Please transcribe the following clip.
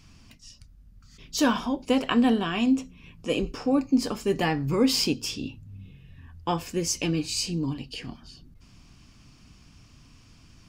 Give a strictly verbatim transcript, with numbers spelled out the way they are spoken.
So I hope that underlined the importance of the diversity of this M H C molecules.